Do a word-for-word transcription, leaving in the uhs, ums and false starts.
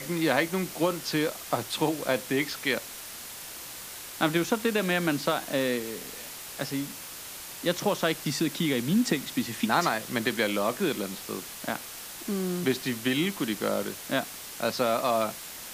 Jeg har ikke nogen grund til at tro, at det ikke sker. Nej, det er jo så det der med, at man så... Øh, altså, jeg tror så ikke, de sidder og kigger i mine ting specifikt. Nej, nej, men det bliver logget et eller andet sted. Ja. Mm. Hvis de ville, kunne de gøre det. Ja. Altså, og...